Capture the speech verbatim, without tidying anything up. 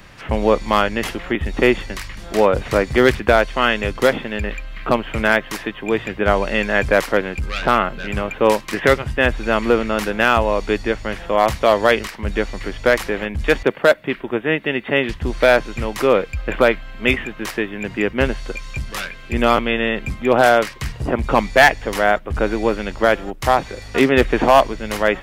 from what my initial presentation was. Like Get Rich or Die Trying, the aggression in it comes from the actual situations that I was in at that present right. time, you know. So the circumstances that I'm living under now are a bit different, so I'll start writing from a different perspective. And just to prep people, because anything that changes too fast is no good. It's like Mace's decision to be a minister. Right. You know what I mean? And you'll have him come back to rap because it wasn't a gradual process. Even if his heart was in the right